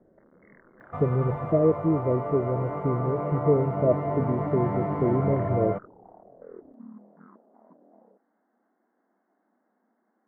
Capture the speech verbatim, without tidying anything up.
The municipality is also one of the most important crop producers of Korea's north.